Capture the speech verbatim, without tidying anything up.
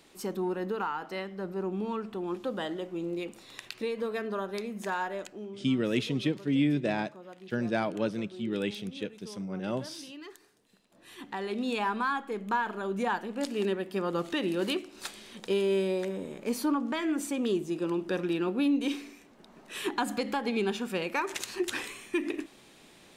iniziature dorate davvero molto molto belle, quindi credo che andrò a realizzare un key relationship for you that turns out wasn't a key relationship to someone else. Alle mie amate barra odiate perline, perché vado a periodi e, e sono ben sei mesi che non perlino, quindi aspettatevi una ciofeca.